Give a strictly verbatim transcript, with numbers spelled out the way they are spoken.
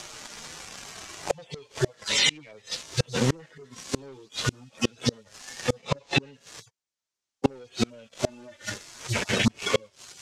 Also for Seahawks, there's a record low score for the summer.